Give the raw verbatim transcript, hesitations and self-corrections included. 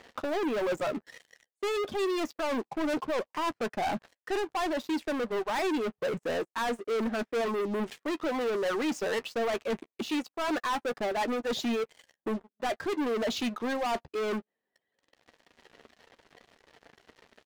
colonialism. Saying Katie is from quote-unquote Africa could imply that she's from a variety of places, as in her family moved frequently in their research. So, like, if she's from Africa, that means that she, that could mean that she grew up in